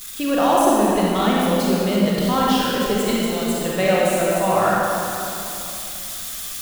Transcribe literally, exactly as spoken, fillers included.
He would also have been mindful to amend the tonsure if his influence had availed so far.